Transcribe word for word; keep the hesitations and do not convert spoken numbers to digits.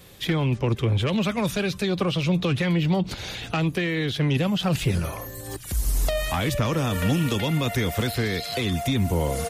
portuense. Vamos a conocer este y otros asuntos ya mismo. Antes miramos al cielo. A esta hora, Mundo Bomba te ofrece el tiempo.